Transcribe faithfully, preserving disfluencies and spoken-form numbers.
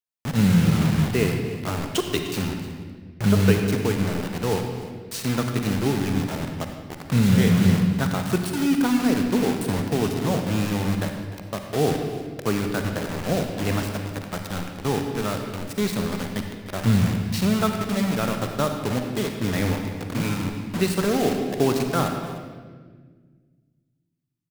うん、であのちょっとエッチなんですよ。ちょっとエッチっぽいんだけど神学的にどういう意味なのかっていう感じで、うん、なんか普通に考えるとその当時の民謡みたいなのをこういう歌みたいなのを入れましたみたいな感じなんだけど、それが聖書の中に入ってきた、うん、神学的な意味があるはずだと思ってみんな読むわけですよ、うん、でそれを講じた